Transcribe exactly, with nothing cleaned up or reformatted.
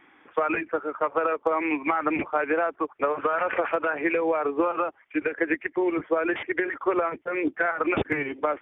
سوالۍ څخه خبره کوم. زما د مخابراتو د وزارت څخه دا هیله او ارزو ده چې د کجکي په ولسوالۍ کې بالکل هم کار نه کوي. بس